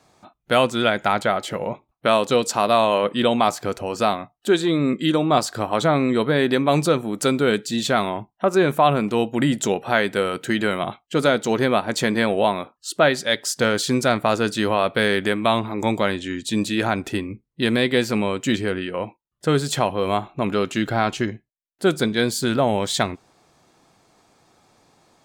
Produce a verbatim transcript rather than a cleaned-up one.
不要只是来打假球，不要最后查到 Elon Musk 头上。最近 Elon Musk 好像有被联邦政府针对的迹象哦。他之前发了很多不利左派的 Twitter 嘛，就在昨天吧，还前天我忘了 SpaceX 的星战发射计划被联邦航空管理局紧急喊停，也没给什么具体的理由。这会是巧合吗？那我们就继续看下去。这整件事让我想